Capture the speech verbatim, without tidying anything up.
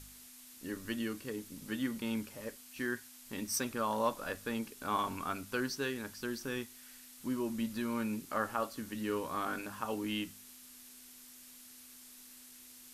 your video ca video game capture and sync it all up. I think um, on Thursday, next Thursday, we will be doing our how-to video on how we